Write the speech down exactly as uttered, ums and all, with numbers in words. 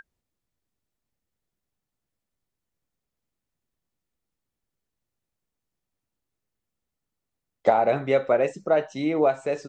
Caramba, e aparece para ti o acesso